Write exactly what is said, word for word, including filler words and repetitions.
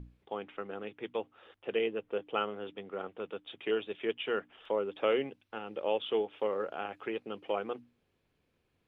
point for many people today that the planning has been granted. It secures the future for the town and also for uh, creating employment.